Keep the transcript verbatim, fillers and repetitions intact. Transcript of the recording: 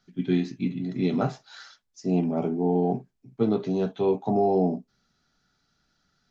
y, y, y demás. Sin embargo, pues no tenía todo como,